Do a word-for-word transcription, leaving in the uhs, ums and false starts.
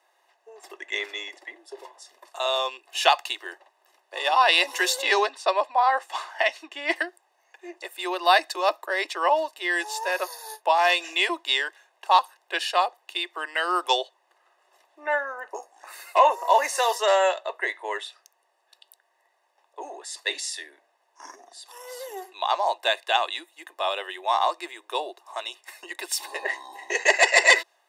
That's what the game needs. Beams of awesome. Um, shopkeeper. May I interest you in some of my fine gear? If you would like to upgrade your old gear instead of buying new gear, talk to shopkeeper Nurgle. Nurgle. Oh, oh, he sells uh upgrade cores. Ooh, a spacesuit. Space I'm all decked out. You you can buy whatever you want. I'll give you gold, honey. You can spend it.